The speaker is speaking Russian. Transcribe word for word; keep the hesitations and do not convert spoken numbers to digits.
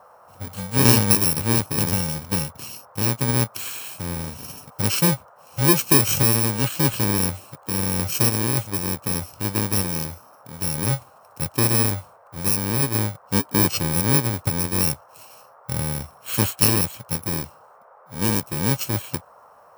Поэтому, хорошо. Ну что ж, действительно, первый раз были это легендарные дамы, которые во много и очень много помогли состояться такой великой личности.